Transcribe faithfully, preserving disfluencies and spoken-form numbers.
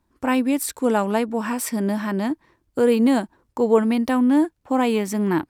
Private स्कुलावलाय बहा सोनो हानो, ओरैनो गभर्नमेन्टआवनो फरायो जोंना।